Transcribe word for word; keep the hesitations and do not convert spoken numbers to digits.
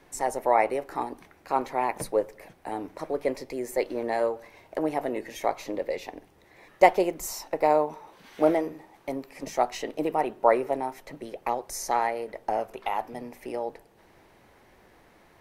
It has a variety of con contracts with um, public entities that you know, and we have a new construction division. Decades ago, women in construction, anybody brave enough to be outside of the admin field,